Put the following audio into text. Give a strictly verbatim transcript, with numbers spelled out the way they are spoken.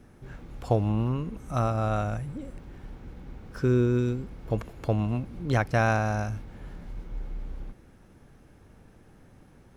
ผมเอ่อคือผมผมอยากจะ